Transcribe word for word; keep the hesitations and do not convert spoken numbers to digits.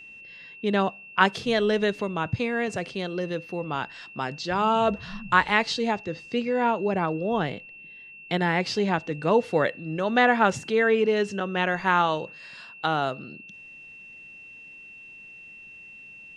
You know, I can't live it for my parents. I can't live it for my, my job. I actually have to figure out what I want, and I actually have to go for it. No matter how scary it is, no matter how, um,